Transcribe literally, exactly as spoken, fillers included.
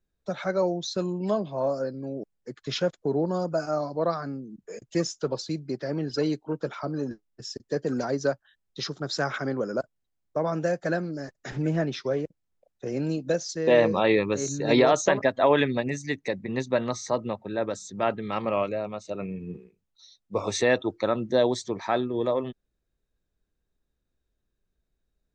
اكتر حاجه وصلنا لها انه اكتشاف كورونا بقى عباره عن تيست بسيط بيتعمل زي كروت الحمل للستات اللي عايزه تشوف نفسها حامل ولا لا. طبعا ده كلام مهني شويه، فاهمني؟ بس فاهم، ايوه، بس اللي هي اصلا بيوصل. كانت اول ما نزلت كانت بالنسبه للناس صدمه كلها، بس بعد ما عملوا عليها مثلا بحوثات والكلام ده وصلوا الحل ولقوا